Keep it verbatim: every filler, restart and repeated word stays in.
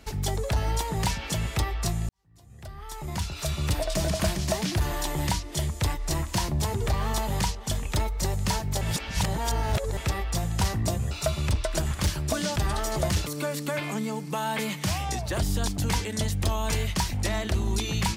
Skirt, skirt on your body. It's just us two in this party. That Louis